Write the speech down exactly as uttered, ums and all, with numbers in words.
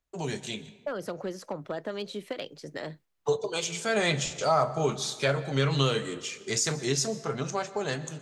Burger King. Não, e são coisas completamente diferentes, né? Totalmente diferente. Ah, putz, quero comer um nugget. Esse é, esse é um, pra mim, um dos mais polêmicos